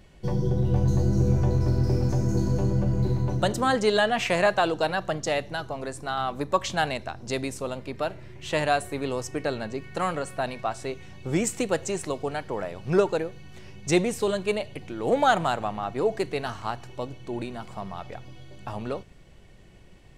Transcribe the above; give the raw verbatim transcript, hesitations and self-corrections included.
પંચમહાલ જિલ્લાના શહેરા તાલુકાના પંચાયતના કોંગ્રેસના વિપક્ષના નેતા જેબી સોલંકી પર શહેરા સિવિલ હોસ્પિટલ નજીક ત્રણ રસ્તાની પાસે વીસ થી પચીસ લોકોના ટોળાએ હુમલો કર્યો. જેબી સોલંકીને એટલો માર મારવામાં આવ્યો કે તેના હાથ પગ તોડી નાખવામાં આવ્યા. આ હુમલો